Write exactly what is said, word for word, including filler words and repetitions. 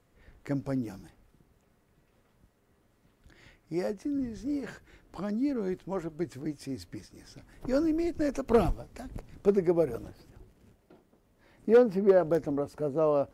компаньоны. И один из них планирует, может быть, выйти из бизнеса. И он имеет на это право, так, по договоренности. И он тебе об этом рассказал,